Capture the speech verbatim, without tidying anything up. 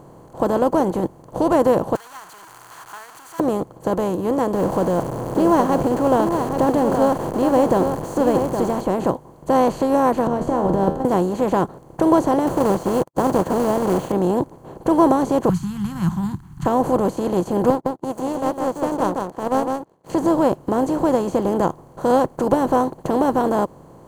获得了冠军，湖北队获得亚军，而第三名则被云南队获得。另外还评出了张振科、李伟等四位最佳选手。在十月二十号下午的颁奖仪式上，中国残联副主席、党组成员李世民、中国盲协主席李伟红、常务副主席李庆忠以及来自香港、台湾、狮子会、盲基会的一些领导和主办方、承办方的